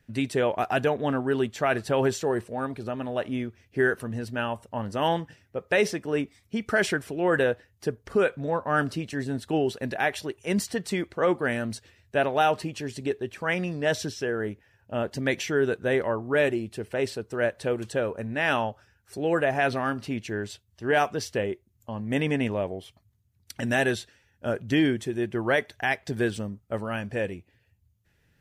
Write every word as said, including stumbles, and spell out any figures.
detail. I, I don't want to really try to tell his story for him because I'm going to let you hear it from his mouth on his own. But basically, he pressured Florida to put more armed teachers in schools and to actually institute programs that allow teachers to get the training necessary uh, to make sure that they are ready to face a threat toe-to-toe. And now Florida has armed teachers throughout the state on many, many levels, and that is uh, due to the direct activism of Ryan Petty.